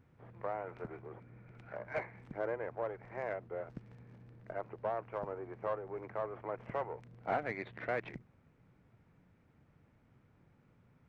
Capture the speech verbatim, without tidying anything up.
Brian said it was uh, had in it what it had. Uh, after Bob told me that he thought it wouldn't cause us much trouble. I think it's tragic.